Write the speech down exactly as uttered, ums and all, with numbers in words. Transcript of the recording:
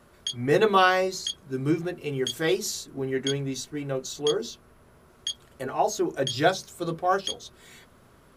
Minimize the movement in your face when you're doing these three-note slurs, and also adjust for the partials.